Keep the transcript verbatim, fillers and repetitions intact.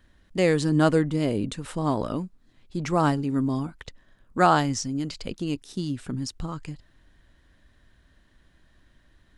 "There's another day to follow," he dryly remarked, rising and taking a key from his pocket.